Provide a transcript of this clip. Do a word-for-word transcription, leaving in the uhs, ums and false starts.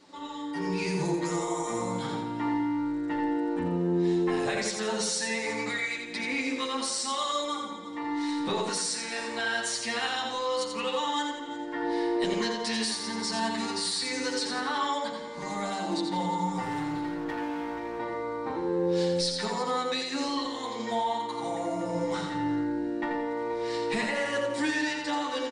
When you were gone, I can smell the same great deep of summer, but the same night sky was glowing. In the distance I could see the town where I was born. It's gonna be a long walk home. Hey,